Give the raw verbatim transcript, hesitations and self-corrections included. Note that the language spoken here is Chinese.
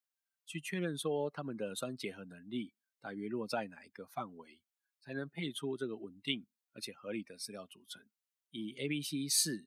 去确认说它们的酸结合能力大约落在哪一个范围，才能配出这个稳定而且合理的饲料组成。以 A B C 四